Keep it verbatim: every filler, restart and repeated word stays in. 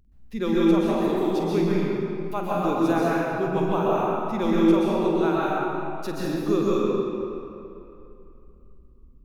Thi đấu trong học viện Hồ Chí Minh, Phan Hoàng Tường Giang, môn bóng bàn. Thi đấu trong học viện Công an, Trần Phú Cường.